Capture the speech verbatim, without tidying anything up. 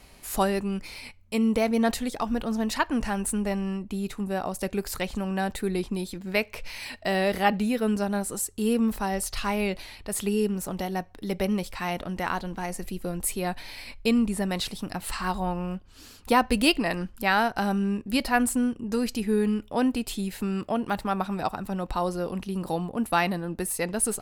Folgen, in der wir natürlich auch mit unseren Schatten tanzen, denn die tun wir aus der Glücksrechnung natürlich nicht wegradieren, äh, sondern es ist ebenfalls Teil des Lebens und der Leb- Lebendigkeit und der Art und Weise, wie wir uns hier in dieser menschlichen Erfahrung ja, begegnen. Ja, ähm, wir tanzen durch die Höhen und die Tiefen und manchmal machen wir auch einfach nur Pause und liegen rum und weinen ein bisschen. Das ist